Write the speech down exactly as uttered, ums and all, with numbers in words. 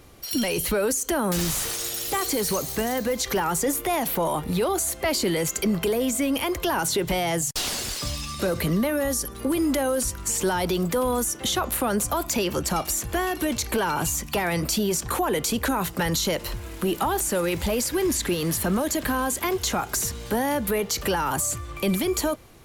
may throw stones. That is what Burbage Glass is there for, your specialist in glazing and glass repairs. Broken mirrors, windows, sliding doors, shop fronts or tabletops. Burbage Glass guarantees quality craftsmanship. We also replace windscreens for motorcars and trucks. Burbage Glass in Windhoek.